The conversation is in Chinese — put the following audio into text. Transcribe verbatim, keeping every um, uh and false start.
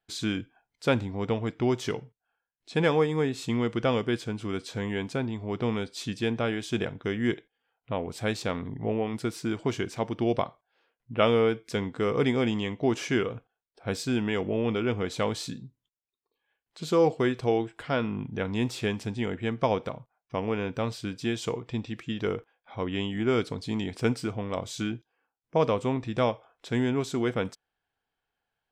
是暂停活动会多久。前两位因为行为不当而被惩处的成员暂停活动的期间大约是两个月，那我猜想嗡嗡这次或许也差不多吧。然而整个二零二零年过去了，还是没有嗡嗡的任何消息。这时候回头看两年前曾经有一篇报道，访问了当时接手 T T P 的好言娱乐总经理陈子宏老师。报道中提到，成员若是违反